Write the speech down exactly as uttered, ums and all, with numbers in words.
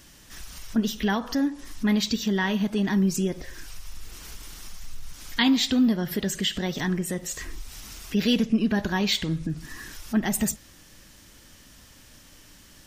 Und ich glaubte, meine Stichelei hätte ihn amüsiert. Eine Stunde war für das Gespräch angesetzt. Wir redeten über drei Stunden. Und als das